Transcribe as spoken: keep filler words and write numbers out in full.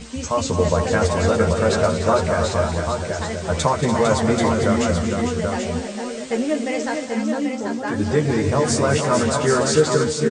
Possible by Castor Leonard Prescott Podcast Network, a Talking Glass Media production. To the Dignity Health slash Common Spirit Systems.